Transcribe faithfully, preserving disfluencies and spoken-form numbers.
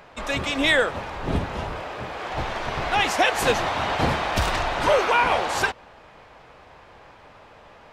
Thinking here. Nice head scissors. Oh, wow.